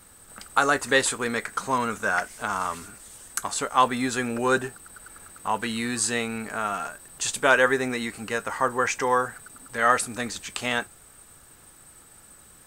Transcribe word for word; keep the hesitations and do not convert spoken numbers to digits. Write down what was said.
I like to basically make a clone of that. Um, I'll, I'll be using wood. I'll be using uh, just about everything that you can get at the hardware store. There are some things that you can't.